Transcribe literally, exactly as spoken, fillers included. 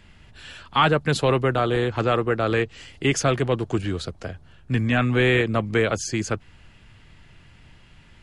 आज आपने सौ रुपए डाले, हजार रुपए डाले, एक साल के बाद वो कुछ भी हो सकता है। निन्यानवे, नब्बे, अस्सी, सत्तर